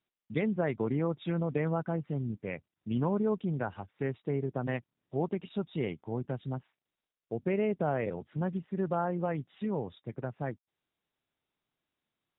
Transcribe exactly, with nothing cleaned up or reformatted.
現在ご利用中の電話回線にて未納料金が発生しているため、法的処置へ移行いたします。オペレーターへおつなぎする場合はいちを押してください。